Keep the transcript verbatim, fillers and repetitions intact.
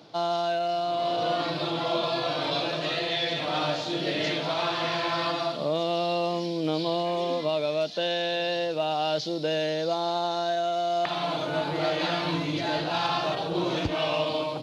ओम नमो भगवते वासुदेवाय।